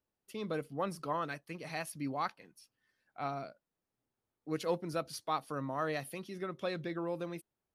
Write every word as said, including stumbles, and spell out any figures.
team, but if one's gone, I think it has to be Watkins, uh, which opens up a spot for Amari. I think he's going to play a bigger role than we